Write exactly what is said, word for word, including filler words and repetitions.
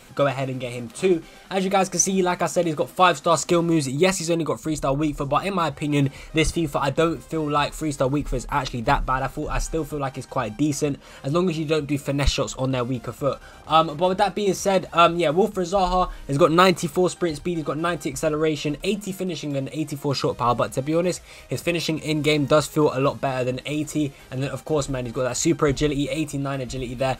go ahead and get him too. As you guys can see, like I said, he's got five star skill moves. Yes, he's only got three star weak foot, but in my opinion, this FIFA, I don't feel like three star weak foot is actually that bad. I thought I still feel like it's quite decent as long as you don't do finesse shots on their weaker foot. Um, but with that being said, um, yeah, Wilfried Zaha has got ninety-four sprint speed, he's got ninety acceleration, eighty finishing, and eighty-four shot power. But to be honest, his finishing in game does feel a lot better than eighty. And then of course, man, he's got that super agility, eighty-nine agility there.